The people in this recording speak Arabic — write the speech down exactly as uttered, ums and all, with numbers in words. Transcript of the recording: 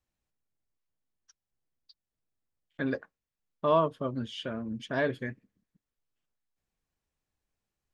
لا. اه فمش مش عارف يعني.